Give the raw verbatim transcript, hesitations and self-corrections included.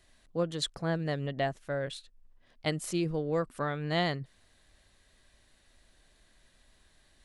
We'll just clem them to death first, and see who'll work for him then.